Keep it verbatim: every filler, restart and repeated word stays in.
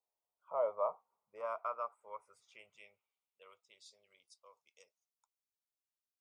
However, there are other forces changing the rotation rate of the Earth.